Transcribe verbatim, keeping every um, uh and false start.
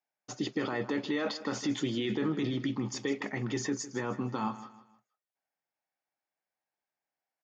sich bereit erklärt, dass sie zu jedem beliebigen Zweck eingesetzt werden darf.